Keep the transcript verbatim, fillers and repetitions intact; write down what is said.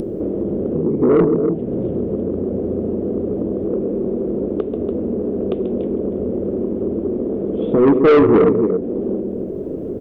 谁飞here?